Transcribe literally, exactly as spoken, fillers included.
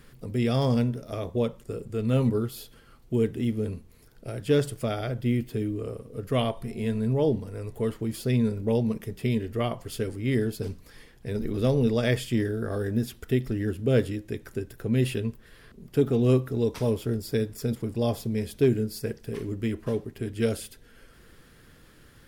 beyond uh, what the, the numbers would even uh, justify due to uh, a drop in enrollment. And of course, we've seen enrollment continue to drop for several years, and, and it was only last year, or in this particular year's budget, that, that the commission took a look a little closer and said, since we've lost so many students, that it would be appropriate to adjust